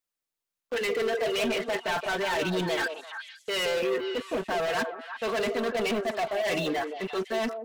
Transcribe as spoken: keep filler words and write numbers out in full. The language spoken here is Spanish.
con este no tenés esta capa de harina, eh, ¿verdad? Pero con este no tenés esta capa de harina. Entonces